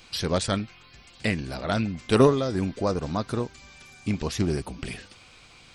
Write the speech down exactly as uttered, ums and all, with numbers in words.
se basan en la gran trola de un cuadro macro imposible de cumplir.